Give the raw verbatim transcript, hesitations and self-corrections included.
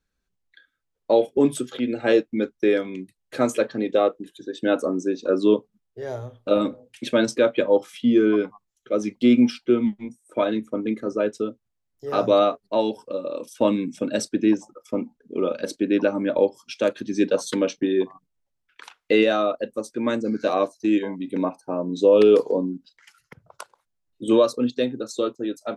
auch Unzufriedenheit mit dem Kanzlerkandidaten Friedrich Merz an sich. Also ja. äh, ich meine, es gab ja auch viel quasi Gegenstimmen, vor allen Dingen von linker Seite, ja. aber auch äh, von, von S P D von, oder SPDler haben ja auch stark kritisiert, dass zum Beispiel er etwas gemeinsam mit der AfD irgendwie gemacht haben soll und sowas. Und ich denke, das sollte jetzt